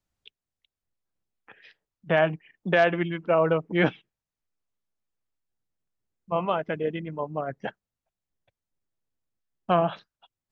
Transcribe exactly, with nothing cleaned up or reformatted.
Dad dad will be proud of you. मम्मा, अच्छा daddy नहीं, मम्मा, अच्छा। हाँ।